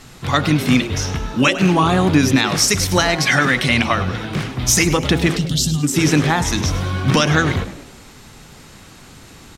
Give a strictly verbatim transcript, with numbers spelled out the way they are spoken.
Park in Phoenix. Wet n Wild is now Six Flags Hurricane Harbor. Save up to fifty percent on season passes, but hurry.